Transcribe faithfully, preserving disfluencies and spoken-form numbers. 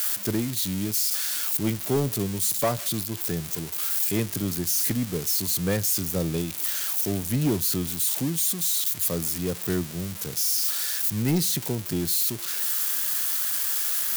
três dias o encontro nos pátios do templo, entre os escribas, os mestres da lei. Ouvia os seus discursos e fazia perguntas. Neste contexto,